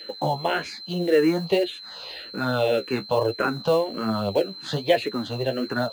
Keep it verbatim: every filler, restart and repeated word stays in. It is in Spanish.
o más ingredientes uh, que por tanto uh, bueno, ya se consideran ultra